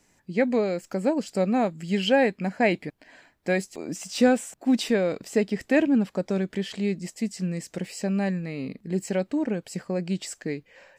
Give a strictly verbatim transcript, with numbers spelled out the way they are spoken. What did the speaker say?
Я бы сказала, что она въезжает на хайпе. То есть сейчас куча всяких терминов, которые пришли действительно из профессиональной литературы психологической,